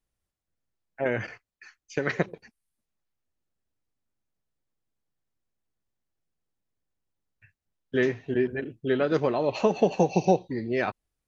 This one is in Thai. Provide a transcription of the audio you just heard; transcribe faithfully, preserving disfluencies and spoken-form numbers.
เออใช่ไหมหรือหรือหรือเราจะหัวเราะแบบโอ้โหอย่างเงี้ย